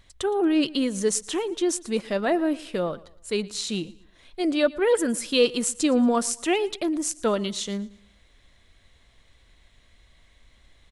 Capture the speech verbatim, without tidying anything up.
"Story is the strangest we have ever heard," said she, "and your presence here is still more strange and astonishing."